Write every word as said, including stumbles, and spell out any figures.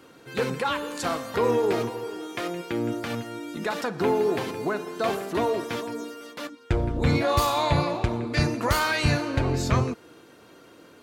You got to go. You got to go with the flow. We all